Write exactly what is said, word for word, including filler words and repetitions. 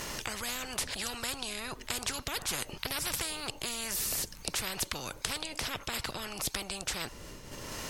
around your menu and your budget. Another thing is transport. Can you cut back on spending transport?